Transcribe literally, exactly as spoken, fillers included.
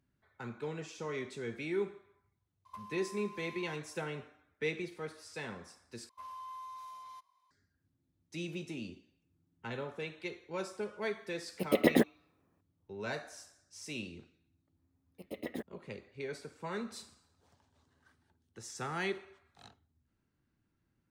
I'm going to show you to review Disney Baby Einstein Baby's First Sounds this D V D. I don't think it was the right disc copy. Let's see. Okay, here's the front, the side,